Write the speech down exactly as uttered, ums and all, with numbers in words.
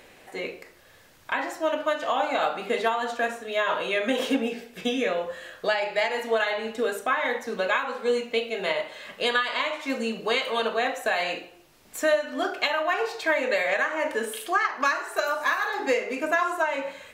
I just want to punch all y'all because y'all are stressing me out and you're making me feel like that is what I need to aspire to. Like, I was really thinking that. And I actually went on a website to look at a waist trainer and I had to slap myself out of it because I was like,